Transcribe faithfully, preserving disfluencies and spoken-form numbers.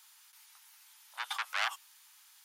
D'autre part,